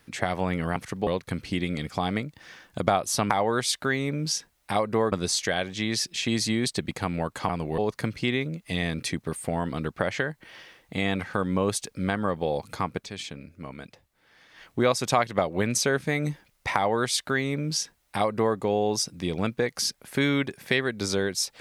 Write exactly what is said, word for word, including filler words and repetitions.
traveling around the world competing in climbing, about some power screams outdoor, the strategies she's used to become more confident in the world with competing and to perform under pressure, and her most memorable competition moment. We also talked about windsurfing, power screams, outdoor goals, the Olympics, food, favorite desserts,